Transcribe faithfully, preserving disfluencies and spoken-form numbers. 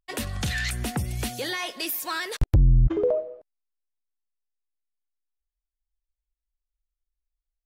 You like this one?